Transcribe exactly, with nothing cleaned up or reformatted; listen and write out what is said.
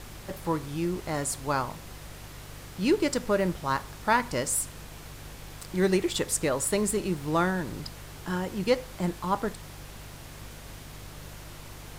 for you as well. You get to put in pla- practice your leadership skills, things that you've learned. Uh, you get an opportunity